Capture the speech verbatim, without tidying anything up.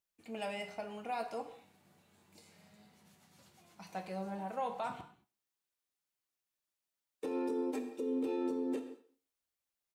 que me la voy a dejar un rato hasta que doble la ropa.